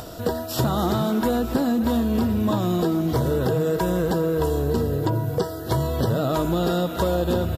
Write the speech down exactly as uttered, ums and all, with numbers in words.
सांगत जन्मांतर राम पर